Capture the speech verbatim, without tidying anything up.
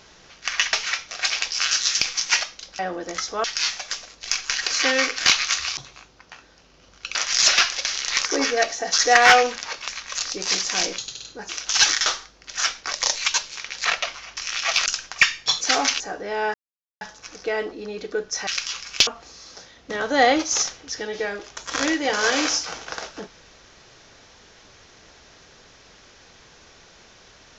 with this one. So squeeze the excess down so you can tie it off, out the air. Again, you need a good tape. Now this is going to go through the eyes.